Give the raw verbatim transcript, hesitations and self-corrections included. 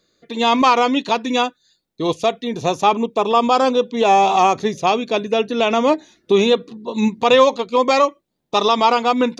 टियां मारां भी खाधियां ते उस ढींडसा साहब नूं तरला मारांगे भी आखिरी साह भी अकाली दल च लैना वा तुसीं परे हो क्यों बैरो तरला मारांगा मिन्नत